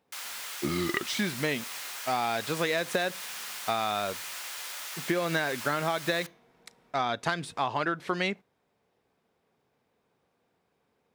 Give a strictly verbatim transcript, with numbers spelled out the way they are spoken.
Excuse me. Uh, just like Ed said, uh, feeling that Groundhog Day uh, times a hundred for me.